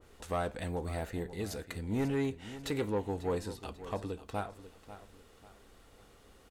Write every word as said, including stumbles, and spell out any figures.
vibe, and what we have here is a community to give local voices a public platform.